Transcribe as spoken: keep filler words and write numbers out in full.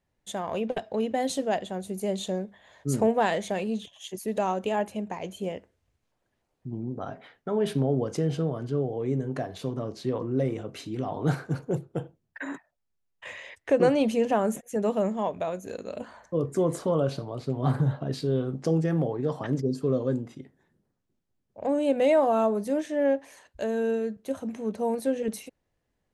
上，我一般我一般是晚上去健身，嗯，从晚上一直持续到第二天白天。明白。那为什么我健身完之后，我唯一能感受到只有累和疲劳呢？可能你平常心情都很好吧，我觉得。我做错了什么是吗？还是中间某一个环节出了问题？我也没有啊，我就是呃就很普通，就是去。